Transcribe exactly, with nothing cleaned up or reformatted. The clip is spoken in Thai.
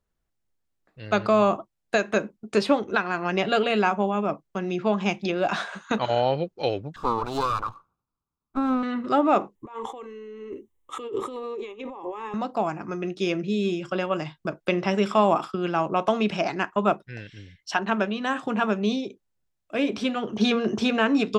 อืแล้วก็มแต่แต่แต่ช่วงหลังๆวันเนี้ยเลิกเล่นแล้วเพราะว่าแบบมันมีพวกแฮกเยอะอะ อ๋อพวกโอ้พวกโปรนี่แย่เนาะอืมแล้วแบบบางคนคือคืออย่างที่บอกว่าเมื่อก่อนอ่ะมันเป็นเกมที่เขาเรียกว่าอะไรแบบเป็น tactical อ่ะคือเราเราต้องมีแผนอ่ะว่าแบบอืมอืมฉันทำแบบนี้นะคุณทำแบบนี้เอ้ยทีมตรงทีมทีมนั้นหยิบตัว